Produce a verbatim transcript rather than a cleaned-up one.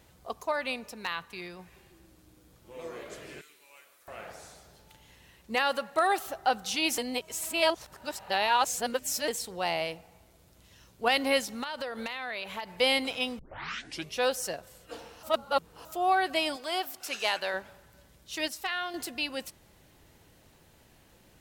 According to Matthew. Glory to you, Lord Christ. Now the birth of Jesus this way. When his mother Mary had been engaged to Joseph, before they lived together, she was found to be with